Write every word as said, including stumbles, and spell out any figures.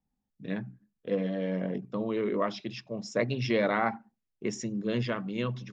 né? É, então, eu, eu acho que eles conseguem gerar esse engajamento de